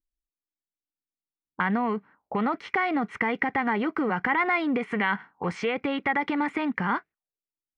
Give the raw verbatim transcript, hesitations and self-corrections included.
あの、この機械の使い方がよくわからないんですが、教えていただけませんか？